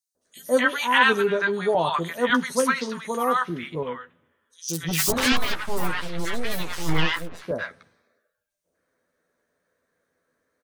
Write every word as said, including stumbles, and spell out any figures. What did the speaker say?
Every avenue that we walk, and every place that we put our feet, Lord, is you bring us upon us and lay us on that step.